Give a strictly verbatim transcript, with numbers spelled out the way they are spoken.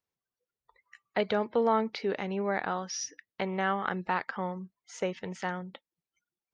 I don't belong to anywhere else, and now I'm back home, safe and sound.